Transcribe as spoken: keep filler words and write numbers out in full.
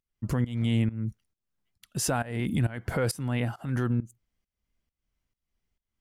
bringing in, say, you know, personally one hundred